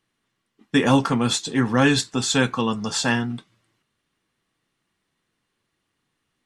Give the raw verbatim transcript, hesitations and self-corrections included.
The alchemist erased the circle in the sand.